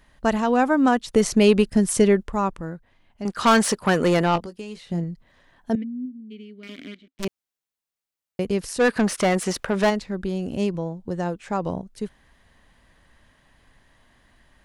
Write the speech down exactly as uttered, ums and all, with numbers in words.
But however much this may be considered proper, and consequently an obligation, a man may be well educated if circumstances prevent her being able, without trouble, to